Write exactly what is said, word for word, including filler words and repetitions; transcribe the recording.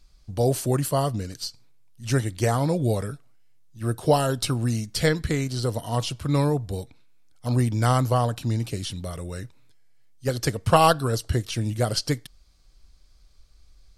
both forty-five minutes. You drink a gallon of water. You're required to read ten pages of an entrepreneurial book. I'm reading Nonviolent Communication, by the way. You have to take a progress picture, and you got to stick to